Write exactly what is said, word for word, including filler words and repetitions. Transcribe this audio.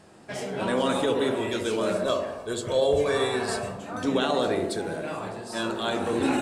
And they want to kill people because they want to know. There's always duality to that. And I believe